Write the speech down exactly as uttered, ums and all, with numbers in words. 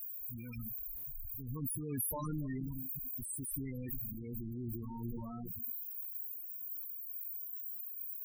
Yeah. It looks really fun. You know, it's just like, you know, the all alive.